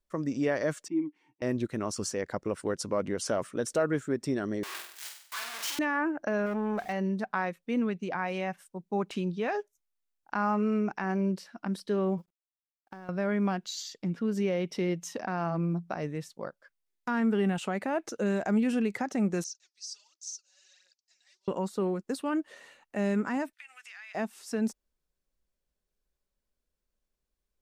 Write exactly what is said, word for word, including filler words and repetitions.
from the E I F team, and you can also say a couple of words about yourself. Let's start with Bettina, maybe. Tina, um, and I've been with the I A F for fourteen years, um, and I'm still uh, very much enthusiastic um, by this work. I'm Verena Schweikart. Uh, I'm usually cutting this episodes, uh, and I will also with this one. Um, I have been with the I A F since